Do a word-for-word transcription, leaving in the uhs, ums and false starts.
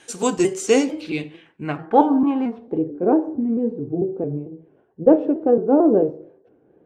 Своды церкви наполнились прекрасными звуками. Даже казалось,